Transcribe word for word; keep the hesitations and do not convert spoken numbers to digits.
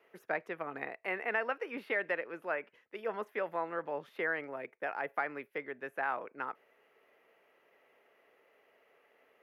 perspective on it. And and I love that you shared that it was like that you almost feel vulnerable sharing like that I finally figured this out, not